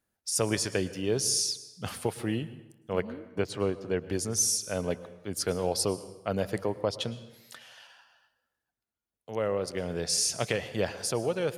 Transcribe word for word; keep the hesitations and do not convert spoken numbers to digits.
solicit ideas for free. Like mm-hmm. that's related to their business, and like it's kind of also an ethical question. Where was I going with this? Okay, yeah. So what are